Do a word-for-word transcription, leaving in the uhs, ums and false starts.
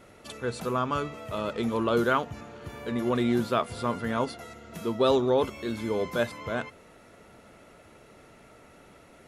pistol ammo uh, in your loadout, and you want to use that for something else, the Well Rod is your best bet.